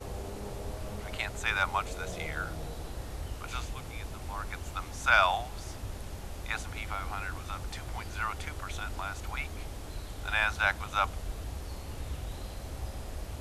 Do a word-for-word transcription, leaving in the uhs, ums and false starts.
I can't say that much this year. But just looking at the markets themselves, the S and P five hundred was up two point zero two percent last week. The NASDAQ was up